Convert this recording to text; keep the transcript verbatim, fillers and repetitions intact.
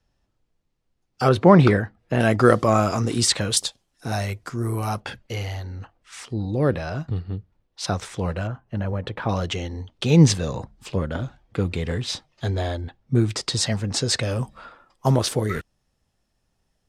I was born here, and I grew up uh, on the East Coast. I grew up in Florida, mm-hmm. South Florida, and I went to college in Gainesville, Florida, go Gators, and then moved to San Francisco almost four years.